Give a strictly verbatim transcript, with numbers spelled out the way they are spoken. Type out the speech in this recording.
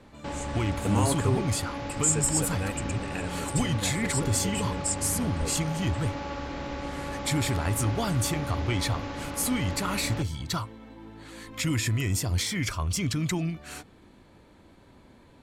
为朴素的梦想奔波在途，为执着的希望夙兴夜寐。这是来自万千岗位上最扎实的倚仗，这是面向市场竞争中